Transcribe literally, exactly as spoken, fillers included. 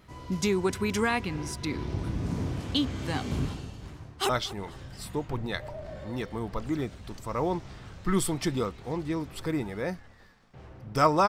Do what we dragons do. Eat them. Башню. Стопудняк. Нет, мы его подбили. Тут фараон. Плюс он что делает? Он делает ускорение, да? Да ладно.